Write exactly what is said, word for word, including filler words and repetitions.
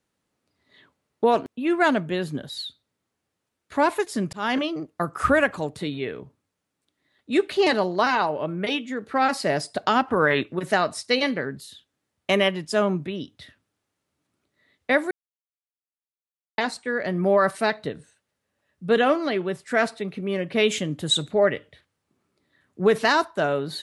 Well, you run a business. Profits and timing are critical to you. You can't allow a major process to operate without standards and at its own beat. Every faster and more effective, but only with trust and communication to support it. Without those,